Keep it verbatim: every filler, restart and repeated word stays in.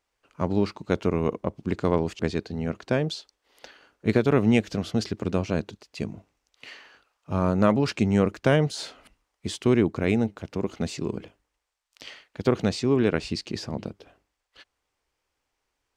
обложку, которую опубликовала газета «Нью-Йорк Таймс», и которая в некотором смысле продолжает эту тему. На обложке «Нью-Йорк Таймс» история украинок, которых насиловали. Которых насиловали российские солдаты.